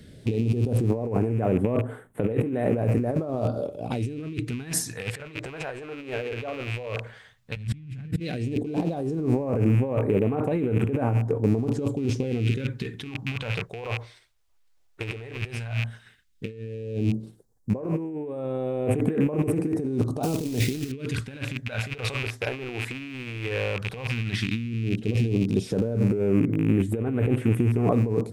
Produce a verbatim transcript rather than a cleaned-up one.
لان كده كده في فار وهنرجع للفار. فبقيت بقت اللعيبه عايزين رمي التماس، في رمي التماس عايزين يرجعوا للفار، في مش عارف ايه عايزين كل حاجه عايزين الفار الفار يا جماعه. طيب انتوا كده هت... لما ماتش يقف كل شويه، ما انتوا كده بتقتلوا متعه الكوره، الجماهير بتزهق. برضو فكره برضو فكره القطاعات الناشئين دلوقتي اختلفت، بقى في دراسات بتتعمل وفي بطولات للناشئين وبطولات للشباب، مش زمان ما كانش في فيهم اكبر